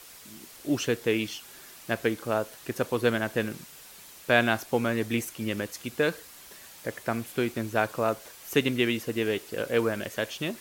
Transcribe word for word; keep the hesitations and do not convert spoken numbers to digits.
ušetríš napríklad, keď sa pozrieme na ten pre nás pomerne blízky nemecký trh, tak tam stojí ten základ sedem deväťdesiatdeväť eur mesačne